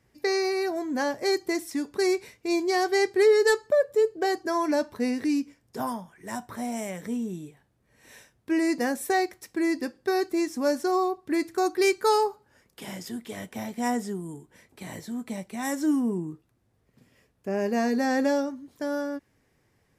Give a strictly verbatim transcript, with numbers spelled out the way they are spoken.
Et on a été surpris, il n'y avait plus de petites bêtes dans la prairie, dans la prairie. Plus d'insectes, plus de petits oiseaux, plus de coquelicots. Kazou, kakakazou, kazou, kakazou. Ta la la la, ta.